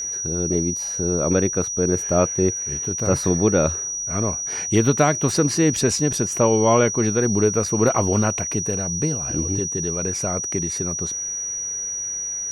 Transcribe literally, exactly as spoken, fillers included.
nejvíc Amerika, Spojené státy, ta svoboda. Ano, je to tak, to jsem si přesně představoval, jako že tady bude ta svoboda a ona taky teda byla, jo, ty, ty devadesátky, když si na to